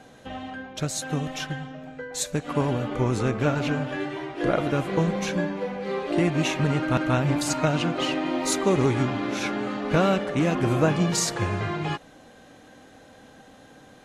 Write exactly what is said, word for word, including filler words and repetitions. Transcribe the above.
Czas toczy swe koła po zegarze, prawda w oczy, kiedyś mnie, Panie, wskażesz, skoro już tak jak w walizkę